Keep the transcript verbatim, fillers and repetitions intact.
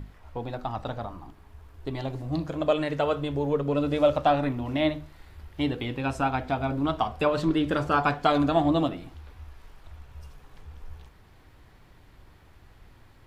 ඕක ඉලක්ක හතර කරන්නම්. ඉතින් මේලගේ මුහුම් කරන බලන හැටි තවත් මේ බොරුවට බොළඳ දේවල් කතා කරන්න ඕනේ නෑනේ. නේද? පේත එකක් සාකච්ඡා කරලා දුන්නා අත්‍යවශ්‍යම දේ විතර සාකච්ඡා කරන තමයි හොඳම දේ.